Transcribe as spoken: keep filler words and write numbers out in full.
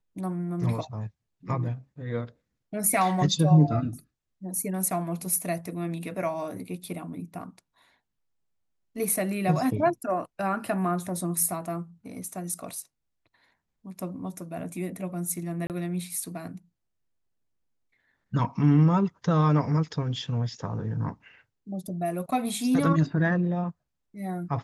Non, non mi Non lo fa. sai. Vabbè, ricordo. Non siamo E ce ne sono molto, tante. eh, sì, non siamo molto strette come amiche, però chiacchieriamo ogni tanto. Lei sta lì, Eh lav- eh, tra sì. l'altro eh, anche a Malta sono stata eh, estate scorsa. Molto, molto bello, ti, te lo consiglio, andare con gli amici, stupendo. No, Malta, no, Malta non ci sono mai stato io, no. Molto bello. Qua È stata vicino, mia sorella eh, a